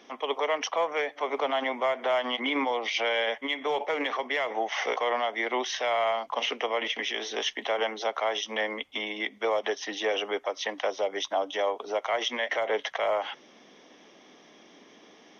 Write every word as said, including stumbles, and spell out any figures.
Podgorączkowy po wykonaniu badań, mimo że nie było pełnych objawów koronawirusa, konsultowaliśmy się ze szpitalem zakaźnym i była decyzja, żeby pacjenta zawieźć na oddział zakaźny. Karetka